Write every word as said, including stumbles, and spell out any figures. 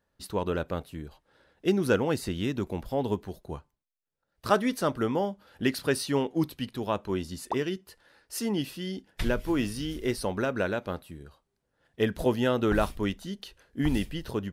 l'histoire de la peinture, et nous allons essayer de comprendre pourquoi. Traduite simplement, l'expression ut pictura poesis erit signifie « la poésie est semblable à la peinture ». Elle provient de l'art poétique, une épître du